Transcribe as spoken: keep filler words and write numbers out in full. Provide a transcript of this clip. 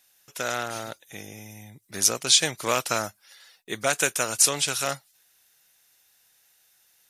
אתה, בעזרת השם, כבר אתה הבאת את הרצון שלך